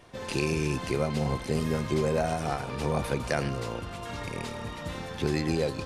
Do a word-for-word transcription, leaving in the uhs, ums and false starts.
que, que vamos teniendo antigüedad nos va afectando. Eh, yo diría que